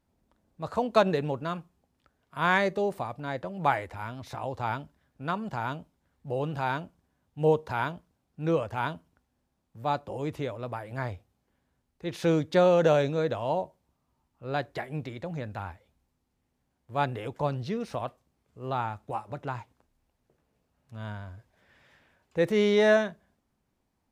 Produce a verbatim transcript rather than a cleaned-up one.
mà không cần đến một năm. Ai tu pháp này trong bảy tháng, sáu tháng, năm tháng, bốn tháng, một tháng, nửa tháng và tối thiểu là bảy ngày, thì sự chờ đợi người đó là chánh trí trong hiện tại. Và nếu còn dư sót là quả bất lai. À. Thế thì